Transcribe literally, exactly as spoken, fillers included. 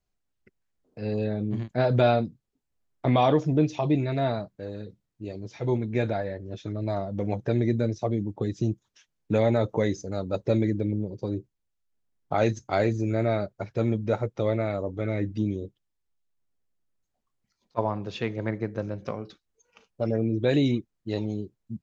أم، مهم. ابقى معروف من بين صحابي ان انا أه، يعني صاحبهم الجدع، يعني عشان انا ابقى مهتم جدا ان صحابي يبقوا كويسين. لو انا كويس انا بهتم جدا من النقطه دي. عايز عايز ان انا اهتم بده حتى وانا ربنا يديني يعني. طبعا ده شيء جميل جدا اللي انت قلته. فانا بالنسبه لي يعني